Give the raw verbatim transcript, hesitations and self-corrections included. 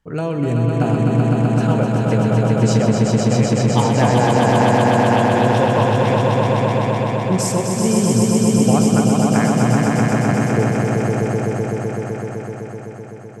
เล่าเรียงตามเข้าแบบเต็มๆเชียวอ๋อได้คุณซอฟนี่บอสมา